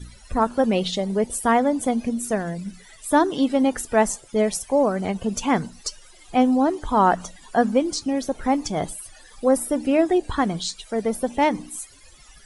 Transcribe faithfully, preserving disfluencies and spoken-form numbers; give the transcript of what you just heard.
proclamation with silence and concern. Some even expressed their scorn and contempt, and one pot, a vintner's apprentice, was severely punished for this offense.